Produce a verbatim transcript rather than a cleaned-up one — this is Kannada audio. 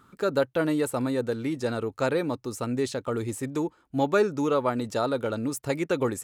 ಅಧಿಕ ದಟ್ಟಣೆಯ ಸಮಯದಲ್ಲಿ ಜನರು ಕರೆ ಮತ್ತು ಸಂದೇಶ ಕಳುಹಿಸಿದ್ದು, ಮೊಬೈಲ್ ದೂರವಾಣಿ ಜಾಲಗಳನ್ನು ಸ್ಥಗಿತಗೊಳಿಸಿದೆ.